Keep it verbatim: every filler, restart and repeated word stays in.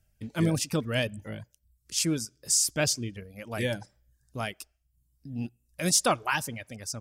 I mean, yeah. when she killed Red, right. she was especially doing it. Like, yeah. like, and then she started laughing, I think, at some